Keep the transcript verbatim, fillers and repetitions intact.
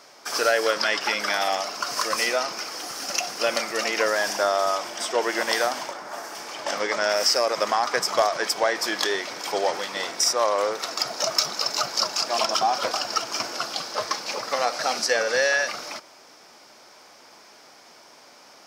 Today we're making uh, granita, lemon granita and uh, strawberry granita, and we're going to sell it at the markets, but it's way too big for what we need. So, it's gone on the market. The product comes out of there.